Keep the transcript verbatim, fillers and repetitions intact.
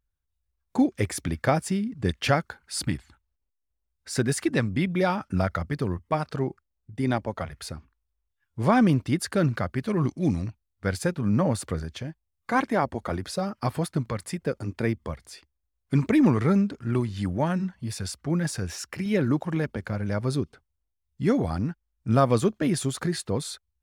Cu explicații de Chuck Smith. Să deschidem Biblia la capitolul patru din Apocalipsa. Vă amintiți că în capitolul unu, versetul nouăsprezece, cartea Apocalipsa a fost împărțită în trei părți. În primul rând, lui Ioan îi se spune să scrie lucrurile pe care le-a văzut. Ioan l-a văzut pe Iisus Hristos